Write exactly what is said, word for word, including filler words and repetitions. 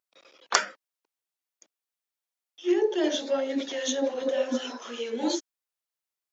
Я теж, боню, княже Богдане, дякую йому